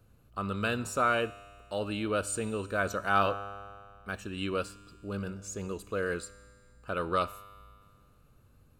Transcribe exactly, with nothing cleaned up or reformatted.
On the men's side, all the U S singles guys are out. Actually, the U S women singles players had a rough